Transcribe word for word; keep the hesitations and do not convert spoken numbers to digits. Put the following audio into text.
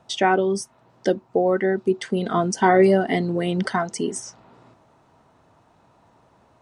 straddles the border between Ontario and Wayne counties.